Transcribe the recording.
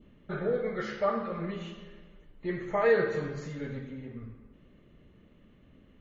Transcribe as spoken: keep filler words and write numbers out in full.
den Bogen gespannt und mich dem Pfeil zum Ziel gegeben.